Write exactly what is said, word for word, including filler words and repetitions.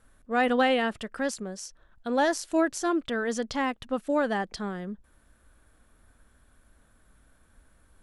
right away after Christmas, unless Fort Sumter is attacked before that time.